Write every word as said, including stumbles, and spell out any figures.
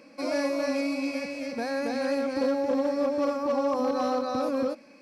महबूब